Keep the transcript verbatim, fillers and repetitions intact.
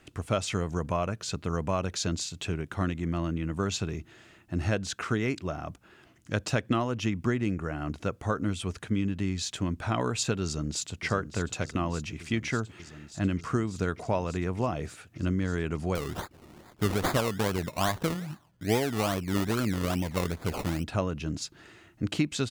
professor of robotics at the Robotics Institute at Carnegie Mellon University, and heads Create Lab, a technology breeding ground that partners with communities to empower citizens to chart their technology future and improve their quality of life in a myriad of ways. He's a celebrated author, worldwide leader in the realm of artificial intelligence, and keeps us